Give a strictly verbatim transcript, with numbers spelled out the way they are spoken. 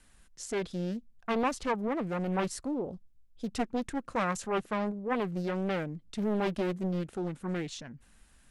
said he. "I must have one of them in my school." He took me to a class where I found one of the young men, to whom I gave the needful information.